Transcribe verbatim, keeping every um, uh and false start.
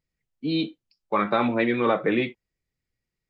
Y cuando estábamos ahí viendo la película,